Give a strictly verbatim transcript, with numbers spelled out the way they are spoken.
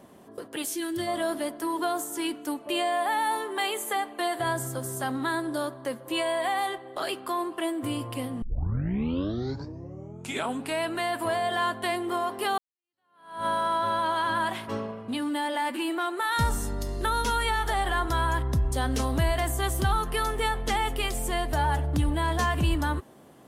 Fui prisionero de tu voz y tu piel, me hice pedazos amándote fiel. Hoy comprendí que que aunque me duela tengo que olvidar. Ni una lágrima más no voy a derramar. Ya no mereces lo que un día te quise dar. Ni una lágrima más.